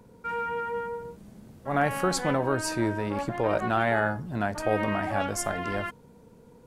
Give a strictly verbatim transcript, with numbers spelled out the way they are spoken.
When I first went over to the people at N I A R and I told them I had this idea,